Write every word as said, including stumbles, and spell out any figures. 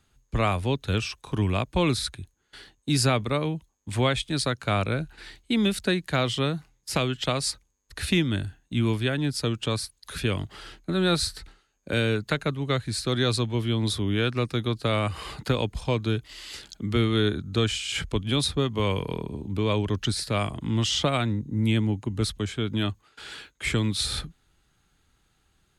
prawo też króla Polski i zabrał właśnie za karę i my w tej karze cały czas tkwimy i Łowianie cały czas tkwią. Natomiast e, taka długa historia zobowiązuje, dlatego ta, te obchody były dość podniosłe, bo była uroczysta msza, nie mógł bezpośrednio ksiądz